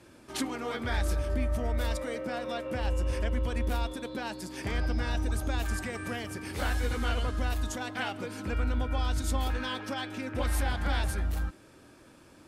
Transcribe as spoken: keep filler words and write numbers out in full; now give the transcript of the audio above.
To annoy masses, beat for a masquerade, bad like bastard. Everybody bow to the bastards, anthem after the bastards get rancid. Back to the matter of craft, the track after. Living in my bars is hard and I crack, kid, what's that passing?